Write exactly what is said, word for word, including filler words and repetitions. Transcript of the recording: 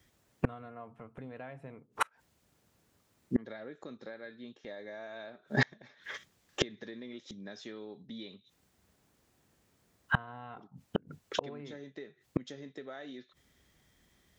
No, no, no, por primera vez en... Raro encontrar a alguien que haga... que entrene en el gimnasio bien. Ah, porque mucha gente, mucha gente va y es